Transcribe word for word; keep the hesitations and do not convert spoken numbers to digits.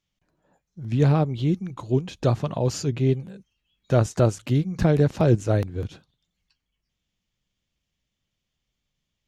Wir haben jeden Grund, davon auszugehen, dass das Gegenteil der Fall sein wird.